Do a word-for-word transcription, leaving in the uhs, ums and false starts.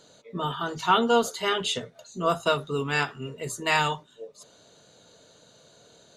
Mahotangos Township, north of Blue Mountain, is now